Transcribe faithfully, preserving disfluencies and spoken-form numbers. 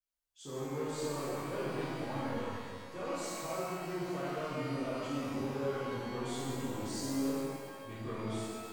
So let's uh, yeah, good morning. Tell us how did you find out you were actually go there in person to see them? Because